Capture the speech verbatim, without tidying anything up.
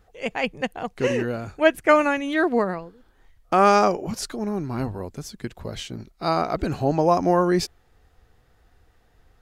I know. Go to your, uh, what's going on in your world? Uh, what's going on in my world? That's a good question. Uh, I've been home a lot more recently.